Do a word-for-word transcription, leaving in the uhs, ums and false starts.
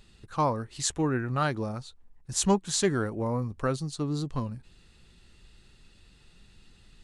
the collar, he sported an eyeglass and smoked a cigarette while in the presence of his opponent.